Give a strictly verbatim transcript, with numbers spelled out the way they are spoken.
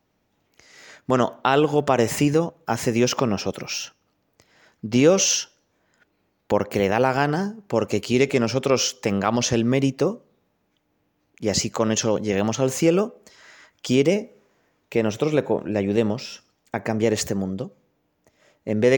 Bueno, algo parecido hace Dios con nosotros. Dios, porque le da la gana, porque quiere que nosotros tengamos el mérito y así con eso lleguemos al cielo, quiere que nosotros le, le ayudemos a cambiar este mundo. En vez